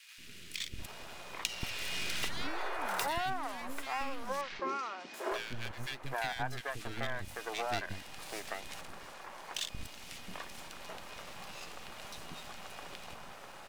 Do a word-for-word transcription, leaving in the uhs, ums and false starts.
Uh, how does that compare to the water, do you think?